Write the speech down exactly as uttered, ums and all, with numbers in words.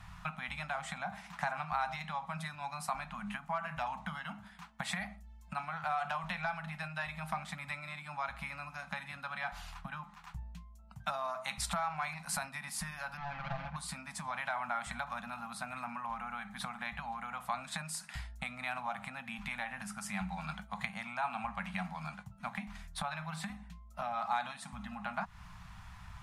നിങ്ങൾ പേടിക്കേണ്ട ആവശ്യമില്ല. കാരണം ആദ്യമായിട്ട് ഓപ്പൺ ചെയ്ത് നോക്കുന്ന സമയത്ത് ഒരുപാട് ഡൗട്ട് വരും. പക്ഷേ നമ്മൾ ഡൗട്ട് എല്ലാം എടുത്ത് ഇതെന്തായിരിക്കും ഫംഗ്ഷൻ, ഇതെങ്ങനെയായിരിക്കും വർക്ക് ചെയ്യുന്നത് കരുതി എന്താ പറയുക ഒരു എക്സ്ട്രാ മൈൽ സഞ്ചരിച്ച് അത് എന്താ പറയുക ചിന്തിച്ച് വറീഡ് ആവേണ്ട ആവശ്യമില്ല. വരുന്ന ദിവസങ്ങളിൽ നമ്മൾ ഓരോരോ എപ്പിസോഡിലായിട്ട് ഓരോരോ ഫംഗ്ഷൻസ് എങ്ങനെയാണ് വർക്ക് ചെയ്യുന്നത് ഡീറ്റെയിൽ ആയിട്ട് ഡിസ്കസ് ചെയ്യാൻ പോകുന്നുണ്ട്. ഓക്കെ, എല്ലാം നമ്മൾ പഠിക്കാൻ പോകുന്നുണ്ട്. ഓക്കെ, സോ അതിനെക്കുറിച്ച് ആലോചിച്ച് ബുദ്ധിമുട്ടണ്ട.